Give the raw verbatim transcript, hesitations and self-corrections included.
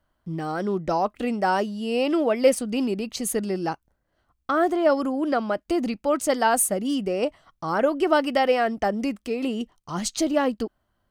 ನಾನು ಡಾಕ್ಟ್ರಿಂದ ಏನೂ ಒಳ್ಳೆ ಸುದ್ದಿ ನಿರೀಕ್ಷಿಸಿರ್ಲಿಲ್ಲ, ಆದ್ರೆ ಅವ್ರು ನಮ್ಮತ್ತೆದ್ ರಿಪೋರ್ಟ್ಸೆಲ್ಲ ಸರಿ ಇದೆ, ಆರೋಗ್ಯವಾಗಿದಾರೆ ಅಂತಂದಿದ್ ಕೇಳಿ ಆಶ್ಚರ್ಯ ಆಯ್ತು.